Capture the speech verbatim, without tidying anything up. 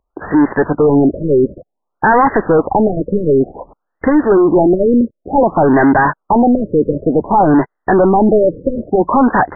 she's between eight. Our officers are now closed. Please leave your name, telephone number, and the message after the tone, and a member of staff will contact